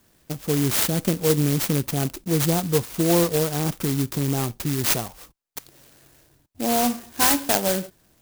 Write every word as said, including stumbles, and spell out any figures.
for your second ordination attempt, was that before or after you came out to yourself? Well, hi fellas.